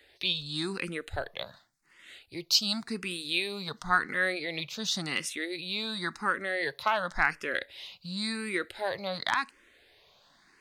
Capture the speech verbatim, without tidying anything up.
be you and your partner. Your team could be you, your partner, your nutritionist, your you, your partner, your chiropractor, you, your partner, your act.